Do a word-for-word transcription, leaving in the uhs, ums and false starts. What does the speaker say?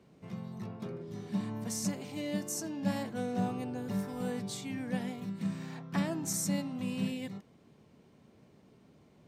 If I sit here tonight long enough, would you write and send me